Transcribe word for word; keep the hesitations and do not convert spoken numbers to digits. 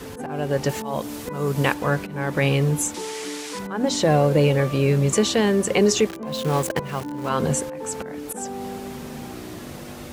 It's out of the default mode network in our brains. On the show, they interview musicians, industry professionals, and health and wellness experts.